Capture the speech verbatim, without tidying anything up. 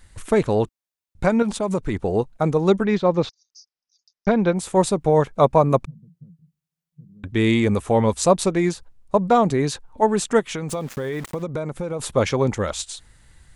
fatal, dependence of the people and the liberties of the dependence for support upon the be in the form of subsidies, of bounties, or restrictions on trade for the benefit of special interests.